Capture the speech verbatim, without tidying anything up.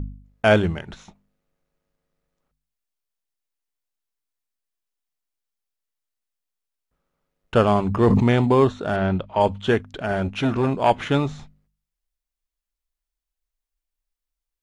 elements. Turn on group members and object and children options.